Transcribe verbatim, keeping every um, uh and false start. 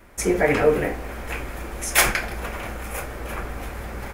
See if I can open it.